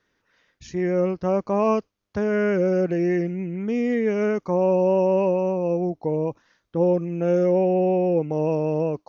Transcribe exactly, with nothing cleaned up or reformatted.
Sieltä kattelin mie kauko tonne oma